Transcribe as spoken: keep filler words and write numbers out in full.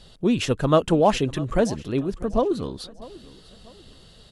We shall come out to Washington presently with proposals.